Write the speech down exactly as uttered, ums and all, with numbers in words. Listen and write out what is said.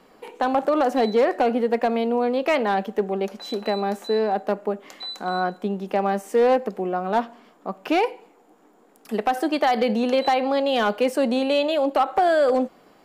Tambah tolak saja. Kalau kita tekan manual ni kan, uh, kita boleh kecilkan masa ataupun uh, tinggikan masa, terpulanglah. Okey. Lepas tu kita ada delay timer ni. Okey, so delay ni untuk apa? Untuk